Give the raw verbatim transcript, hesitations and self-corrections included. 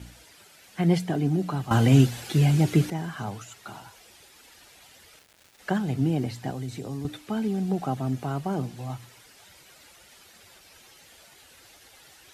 Hänestä oli mukavaa leikkiä ja pitää hauskaa. Kallen mielestä olisi ollut paljon mukavampaa valvoa.